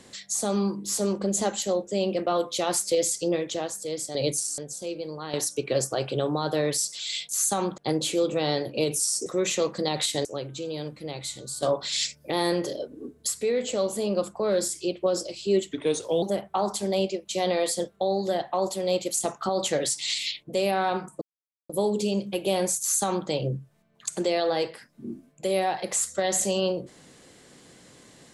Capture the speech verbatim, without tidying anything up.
some some conceptual thing about justice, inner justice, and it's saving lives, because like, you know, mothers, some and children, it's crucial connection, like genuine connection. So, and spiritual thing, of course, it was a huge, because all the alternative genres and all the alternative subcultures, they are voting against something. They're like, they're expressing